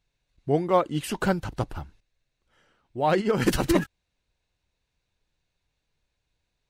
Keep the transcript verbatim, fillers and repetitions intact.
뭔가 익숙한 답답함. 와이어의 답답함.